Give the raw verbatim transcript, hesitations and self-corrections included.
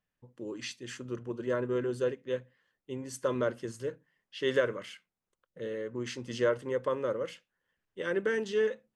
Bu işte şudur budur. Yani böyle özellikle Hindistan merkezli şeyler var. E, bu işin ticaretini yapanlar var. Yani bence